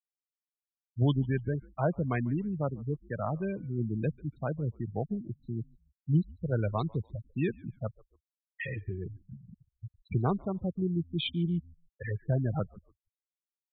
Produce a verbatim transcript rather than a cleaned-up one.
wo du dir denkst, Alter, mein Leben war jetzt gerade, so in den letzten zwei, drei, vier Wochen ist so nichts Relevantes passiert. Ich habe, hey, das Finanzamt hat mir nicht geschrieben, äh, keiner hat